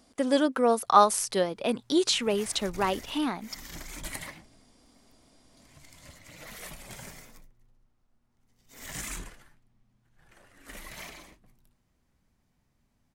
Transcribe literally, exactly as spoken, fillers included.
The little girls all stood, and each raised her right hand.